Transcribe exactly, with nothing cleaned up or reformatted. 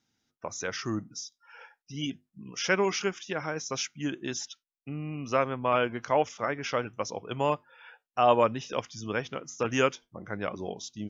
was sehr schön ist. Die Shadow-Schrift hier heißt, das Spiel ist, mh, sagen wir mal, gekauft, freigeschaltet, was auch immer, aber nicht auf diesem Rechner installiert. Man kann ja also Steam